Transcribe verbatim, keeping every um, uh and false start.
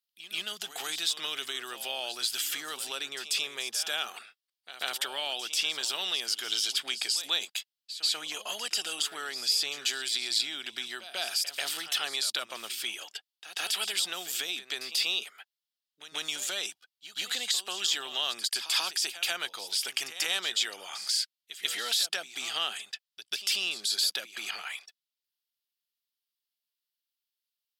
You know, the greatest motivator of all is the fear of letting your teammates down. After all, a team is only as good as its weakest link. So you owe it to those wearing the same jersey as you to be your best every time you step on the field. That's why there's no vape in team. When you vape, you can expose your lungs to toxic chemicals that can damage your lungs. If you're a step behind, the team's a step behind.